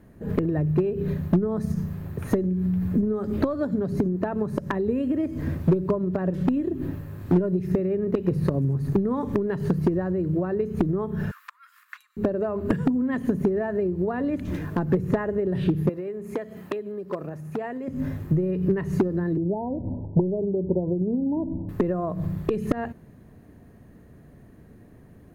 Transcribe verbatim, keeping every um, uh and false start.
en la que nos, se, no, todos nos sintamos alegres de compartir lo diferente que somos, no una sociedad de iguales, sino, perdón, una sociedad de iguales a pesar de las diferencias étnico-raciales, de nacionalidad, de dónde provenimos, pero esa